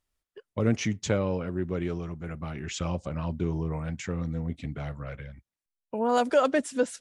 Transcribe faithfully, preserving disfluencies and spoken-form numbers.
Why don't you tell everybody a little bit about yourself, and I'll do a little intro, and then we can dive right in. Well, I've got a bit of a